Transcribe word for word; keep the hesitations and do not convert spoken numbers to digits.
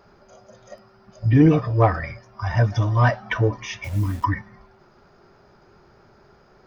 Do not worry, I have the light torch in my grip.